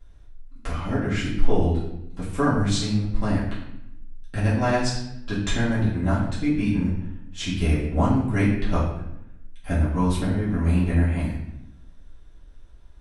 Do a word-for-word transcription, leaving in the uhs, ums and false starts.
The harder she pulled, the firmer seemed the plant, and at last, determined not to be beaten, she gave one great tug, and the rosemary remained in her hand.